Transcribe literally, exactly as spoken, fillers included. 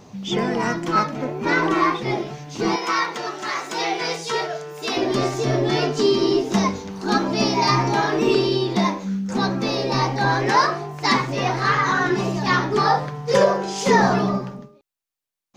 Je l'attrape par la main, je l'embrasse et monsieur, ces messieurs me disent, trempez-la dans l'huile, trempez-la dans l'eau, ça fera un escargot tout chaud.